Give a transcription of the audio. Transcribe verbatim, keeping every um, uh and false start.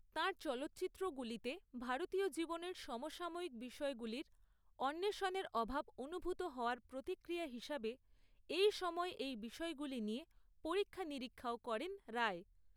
তাঁর চলচ্চিত্রগুলিতে ভারতীয় জীবনের সমসাময়িক বিষয়গুলির অন্বেষণের অভাব অনুভূত হওয়ার প্রতিক্রিয়া হিসাবে এই সময় এই বিষয়গুলি নিয়ে পরীক্ষা নিরীক্ষাও করেন রায়।